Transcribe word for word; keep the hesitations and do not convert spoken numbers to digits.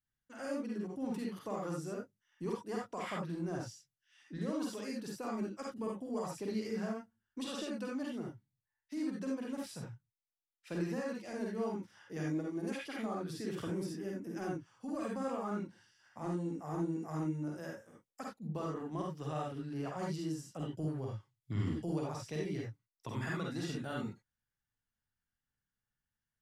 العام اللي بيقوم فيه قطاع غزة يقطع حبل الناس. اليوم إسرائيل تستعمل أكبر قوة عسكرية إلها مش عشان تدمرنا، هي بتدمر نفسها. فلذلك أنا اليوم يعني لما نحكي عن اللي بيصير في خان يونس الآن هو عبارة عن عن عن عن أكبر مظهر لعجز القوة القوة العسكرية. طب محمد ليش الآن